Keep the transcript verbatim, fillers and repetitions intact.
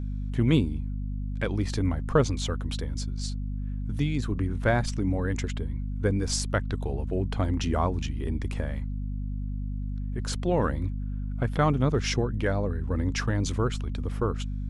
To me, at least in my present circumstances, these would be vastly more interesting than this spectacle of old-time geology in decay. Exploring, I found another short gallery running transversely to the first.